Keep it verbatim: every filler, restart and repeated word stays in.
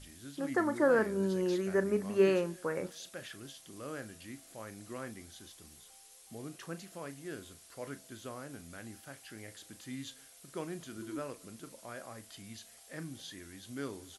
is Me gusta leading the mucho way in this dormir y expanding dormir market bien, pues. of specialist low-energy fine grinding systems. More than twenty-five years of product design and manufacturing expertise have gone into the development of I I T's M-series mills,